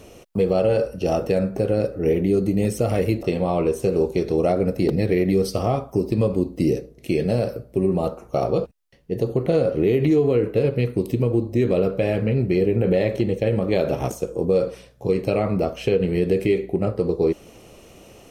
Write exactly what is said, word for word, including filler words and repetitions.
මෙවර ජාත්‍යන්තර රේඩියෝ දිනය සහ එහි තේමාව ලෙස ලෝකයේ තෝරාගෙන තියෙන්නේ රේඩියෝ සහ කෘත්‍රිම බුද්ධිය කියන පුළුල් මාතෘකාව. එතකොට රේඩියෝ වලට මේ කෘත්‍රිම බුද්ධිය බලපෑමෙන් බේරෙන්න බෑ කියන එකයි මගේ අදහස. ඔබ කොයිතරම් දක්ෂ නිවේදකයෙක් වුණත් ඔබ කොයි